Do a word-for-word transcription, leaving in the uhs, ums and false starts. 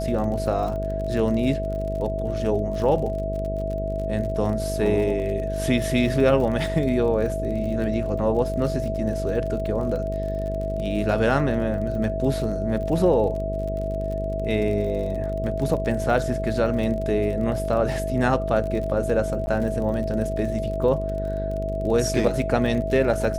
si vamos a reunir, ocurrió un robo. Entonces, sí, sí, fue algo medio, este, y me dijo, no, vos no sé si tienes suerte o qué onda. Y la verdad me, me, me puso, me puso, eh, me puso a pensar si es que realmente no estaba destinado para que pase el asaltante en ese momento en específico, o es sí. que básicamente las,